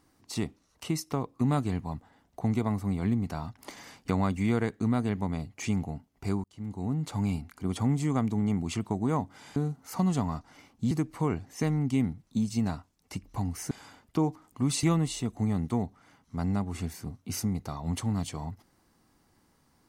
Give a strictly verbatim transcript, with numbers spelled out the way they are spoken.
즉 키스 더 음악 앨범 공개방송이 열립니다. 영화 유열의 음악 앨범의 주인공 배우 김고은, 정혜인 그리고 정지유 감독님 모실 거고요. 그 선우정아, 이드폴, 샘김, 이진아, 딕펑스 또 루시 이현우 씨의 공연도 만나보실 수 있습니다. 엄청나죠.